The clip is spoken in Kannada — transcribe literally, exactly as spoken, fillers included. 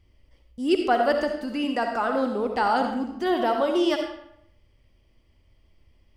ಈ ಪರ್ವತದ್ ತುದಿಯಿಂದ ಕಾಣೋ ನೋಟ ರುದ್ರ ರಮಣೀಯ.